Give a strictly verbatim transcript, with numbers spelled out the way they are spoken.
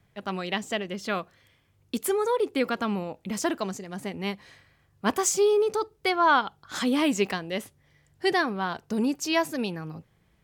方もいらっしゃるでしょう。いつも通りっていう方もいらっしゃるかもしれませんね。私にとっては早い時間です。普段は土日休みなの